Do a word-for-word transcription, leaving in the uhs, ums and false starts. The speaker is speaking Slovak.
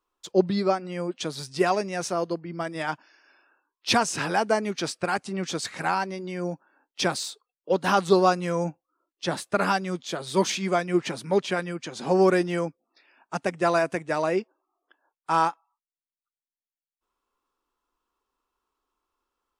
obývaniu, čas vzdialenia sa od obývania, čas hľadaniu, čas tráteniu, čas chráneniu, čas odhadzovaniu, čas trhaniu, čas zošívaniu, čas mlčaniu, čas hovoreniu a tak ďalej a tak ďalej. A